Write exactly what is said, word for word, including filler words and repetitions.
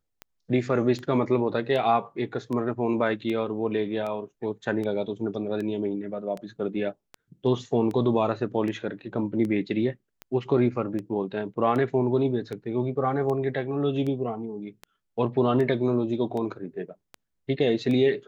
Refurbished का मतलब होता है कि आप एक कस्टमर ने फोन बाय किया और वो ले गया और उसको अच्छा नहीं लगा तो उसने पंद्रह दिन या महीने बाद वापस कर दिया, तो उस फोन को दोबारा से पॉलिश करके कंपनी बेच रही है, उसको रिफर्बिश्ड बोलते हैं। पुराने फोन को नहीं बेच सकते क्योंकि पुराने फोन की टेक्नोलॉजी भी पुरानी होगी, और पुरानी टेक्नोलॉजी को कौन खरीदेगा। ठीक है, इसलिए